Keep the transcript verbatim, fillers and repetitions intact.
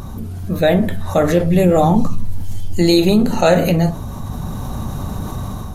went horribly wrong, leaving her in a